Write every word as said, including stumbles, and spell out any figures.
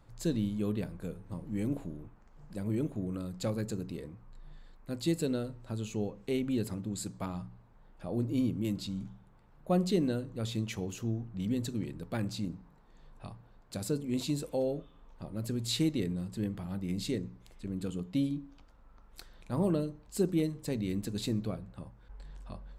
这里有两个圆弧，两个圆弧呢交在这个点。那接着呢，他就说 A B 的长度是八，好，问阴影面积。关键呢要先求出里面这个圆的半径。好，假设圆心是 O， 好，那这边切点呢，这边把它连线，这边叫做 D。然后呢，这边再连这个线段，好，好，